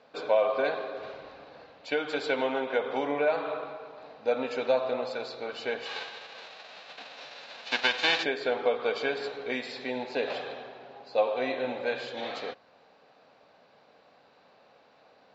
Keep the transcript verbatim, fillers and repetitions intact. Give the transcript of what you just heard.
Desparte, cel ce se mănâncă pururea, dar niciodată nu se sfârșește. Și pe cei ce se împărtășesc îi sfințește sau îi înveșnicește.